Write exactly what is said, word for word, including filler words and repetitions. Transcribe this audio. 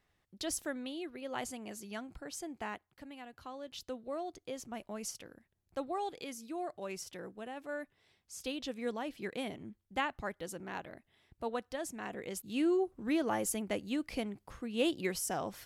just for me, realizing as a young person that coming out of college, the world is my oyster. The world is your oyster, whatever stage of your life you're in. That part doesn't matter. But what does matter is you realizing that you can create yourself